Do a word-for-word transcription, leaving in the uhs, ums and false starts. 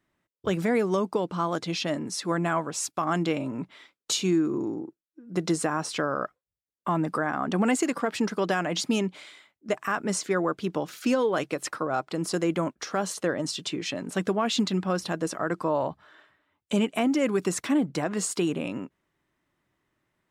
like very local politicians who are now responding to the disaster on the ground. And when I say the corruption trickle down, I just mean the atmosphere where people feel like it's corrupt and so they don't trust their institutions. Like the Washington Post had this article and it ended with this kind of devastating